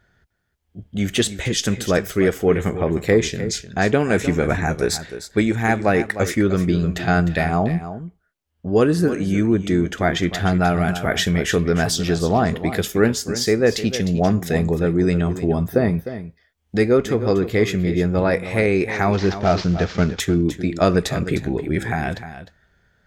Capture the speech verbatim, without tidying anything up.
you've just pitched them to like three or four different publications. I don't know if you've ever had this, but you've had like a few of them being turned down. What is it that you would do to actually turn that around, to actually make sure the message is aligned? Because, for instance, say they're teaching one thing, or they're really known for one thing, they go to a publication media and they're like, hey, how is this person different to the other ten people that we've had?